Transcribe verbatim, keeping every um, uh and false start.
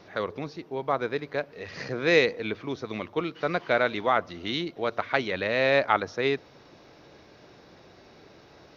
الحوار التونسي. وبعد ذلك خذا الفلوس هذوما الكل، تنكر لوعده وتحيل على السيد